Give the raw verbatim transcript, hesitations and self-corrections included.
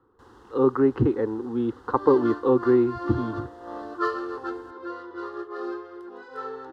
Earl Grey cake and with coupled with Earl Grey tea.